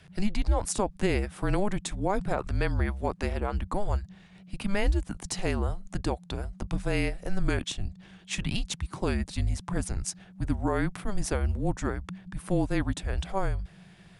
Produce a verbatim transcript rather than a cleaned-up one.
And he did not stop there, for in order to wipe out the memory of what they had undergone, he commanded that the tailor, the doctor, the purveyor, and the merchant should each be clothed in his presence with a robe from his own wardrobe before they returned home.